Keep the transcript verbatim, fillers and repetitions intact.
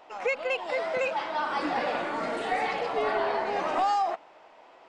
Quickly, quickly. Oh.